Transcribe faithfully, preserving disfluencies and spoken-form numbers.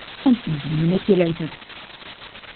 and easily manipulated.